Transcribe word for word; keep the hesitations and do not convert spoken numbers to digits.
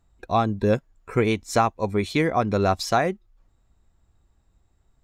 on the create zap over here on the left side.